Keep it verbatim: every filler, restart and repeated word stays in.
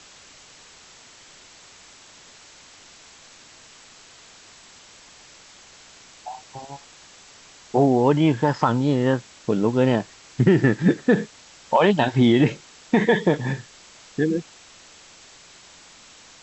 โอ้โหนี่แค่ฟังนี่จะขนลุกแล้วเนี่ยอ๋อนี่หนังผีดิใช่ไหม